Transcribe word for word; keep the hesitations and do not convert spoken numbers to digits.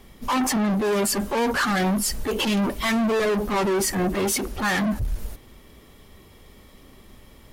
Automobiles of all kinds became envelope bodies and basic plan.